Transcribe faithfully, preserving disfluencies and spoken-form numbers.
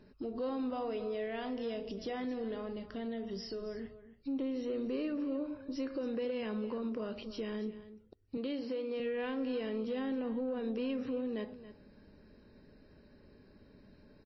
Mgomba wenye rangi ya kijani unaonekana vizuri. Ndizi mbivu ziko mbele ya mgomba wa kijani. Ndizi zenye rangi ya njano huwa mbivu na